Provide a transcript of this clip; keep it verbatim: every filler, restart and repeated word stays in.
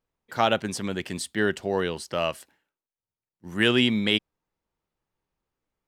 caught up in some of the conspiratorial stuff really make